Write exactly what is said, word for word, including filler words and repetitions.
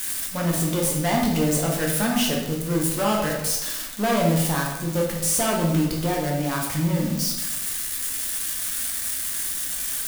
One of the disadvantages of her friendship with Ruth Roberts lay in the fact that they could seldom be together in the afternoons.